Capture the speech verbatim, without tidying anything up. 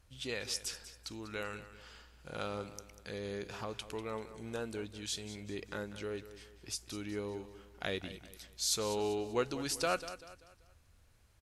jest to learn uh, uh, how to program in Android using the Android Studio I D E. So where do we start?